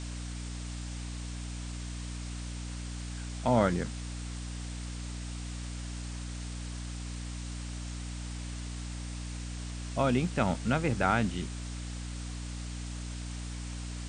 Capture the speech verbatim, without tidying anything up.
Olha, olha, então, na verdade